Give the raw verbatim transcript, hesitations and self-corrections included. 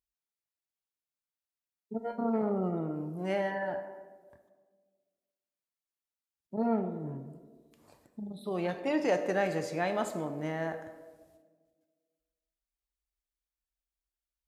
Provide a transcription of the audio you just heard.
うーん、ね。うん。もうそう、やってるとやってないじゃ違いますもんね。